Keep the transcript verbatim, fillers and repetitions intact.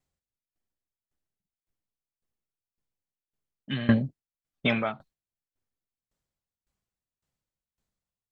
嗯，明白。